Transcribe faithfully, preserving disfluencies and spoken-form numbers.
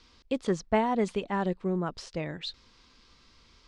It's as bad as the attic room upstairs.